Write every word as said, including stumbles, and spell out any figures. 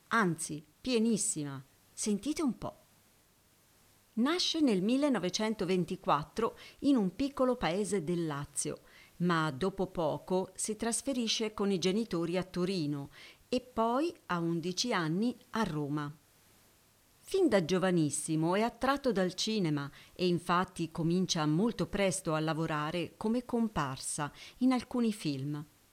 anzi pienissima. Sentite un po'. Nasce nel millenovecentoventiquattro in un piccolo paese del Lazio, ma dopo poco si trasferisce con i genitori a Torino e poi a undici anni a Roma. Fin da giovanissimo è attratto dal cinema e infatti comincia molto presto a lavorare come comparsa in alcuni film.